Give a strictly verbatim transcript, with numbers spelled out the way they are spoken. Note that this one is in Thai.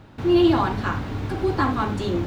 ไม่ได้ย้อนค่ะก็พูดตามความจริง